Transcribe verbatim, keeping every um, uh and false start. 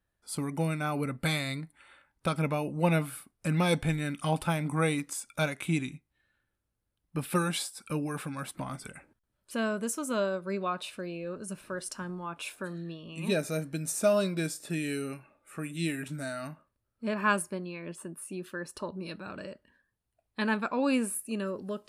So we're going out with a bang, talking about one of, in my opinion, all-time greats, Harakiri. But first, a word from our sponsor. So this was a rewatch for you. It was a first-time watch for me. Yes, I've been selling this to you for years now. It has been years since you first told me about it. And I've always, you know, looked